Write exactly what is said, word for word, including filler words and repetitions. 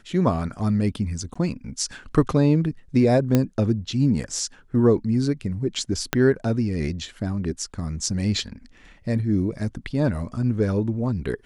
Schumann, on making his acquaintance, proclaimed the advent of a genius who wrote music in which the spirit of the age found its consummation, and who, at the piano, unveiled wonder.